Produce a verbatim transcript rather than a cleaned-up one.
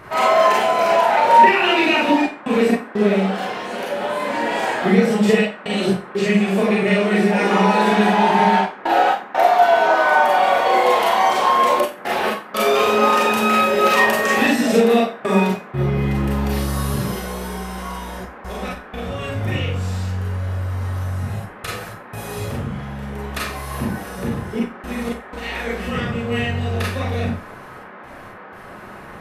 Now we got the this way. We get some change, changing fucking calories and alcohol in this motherfucker. This is a love song. One bitch. You average crime, you ran motherfucker.